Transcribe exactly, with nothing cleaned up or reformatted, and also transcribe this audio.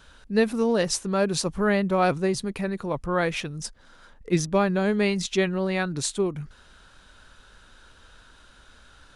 Nevertheless, the modus operandi of these mechanical operations is by no means generally understood.